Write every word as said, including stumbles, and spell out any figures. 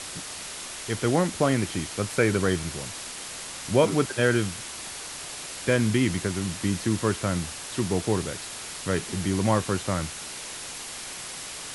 if they weren't playing the Chiefs, let's say the Ravens won, what would the narrative then be? Because it would be two first-time Super Bowl quarterbacks, right? It'd be Lamar first time.